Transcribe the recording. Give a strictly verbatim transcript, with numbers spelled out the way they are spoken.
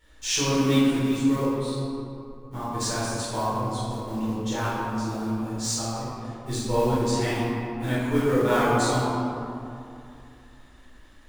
Sure to make for these roads? Marcus asked his father as with one little javelin lying by his side, his bow in his hand, and a quiver of arrows on.